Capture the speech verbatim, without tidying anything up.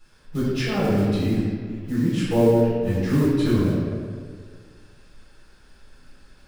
With the child in the teeth, he reached forward and drew it to him.